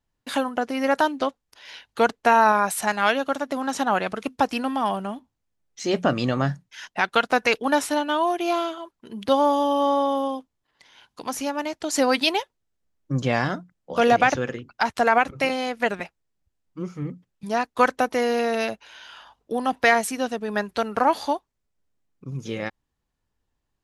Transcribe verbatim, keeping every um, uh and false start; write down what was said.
Déjalo un rato hidratando. Corta zanahoria, córtate una zanahoria, porque es para ti nomás, ¿o no? Sí, es para mí nomás. Ya, córtate una zanahoria, dos, ¿cómo se llaman estos? Cebollines, Ya. O con la estaría parte, súper rico. hasta la Ujú, parte verde. ujú. Ya, córtate unos pedacitos de pimentón rojo, Ya.